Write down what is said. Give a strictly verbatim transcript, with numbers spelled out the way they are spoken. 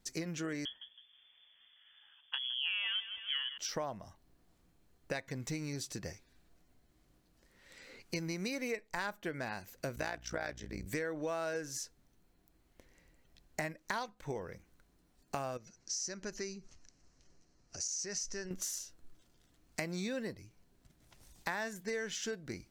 injuries, trauma that continues today. In the immediate aftermath of that tragedy, there was an outpouring of sympathy, assistance, and unity, as there should be,